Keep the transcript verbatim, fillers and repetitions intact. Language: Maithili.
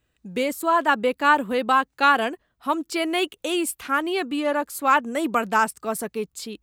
बेस्वाद आ बेकार होयबाक कारण हम चेन्नईक एहि स्थानीय बियरक स्वाद नहि बर्दाश्त कऽ सकैत छी।